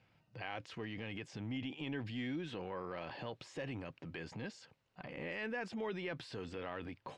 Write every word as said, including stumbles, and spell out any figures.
That's where you're going to get some media interviews or uh, help setting up the business. And that's more the episodes that are the